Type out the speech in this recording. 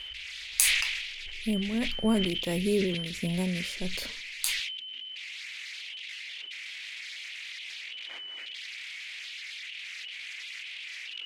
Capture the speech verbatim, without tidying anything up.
Emwe wagyeitaho ibiri nizingana ishatu.